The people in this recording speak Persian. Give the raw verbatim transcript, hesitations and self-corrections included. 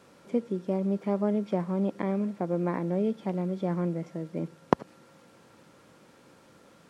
دیگر می‌توانیم جهانی امن و به معنای کلمه جهان بسازیم.